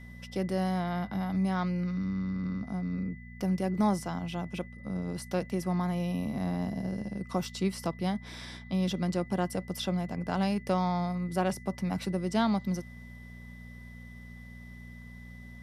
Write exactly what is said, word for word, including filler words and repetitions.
Kiedy miałam tę diagnozę, że, że tej złamanej kości w stopie i że będzie operacja potrzebna i tak dalej, to zaraz po tym, jak się dowiedziałam o tym,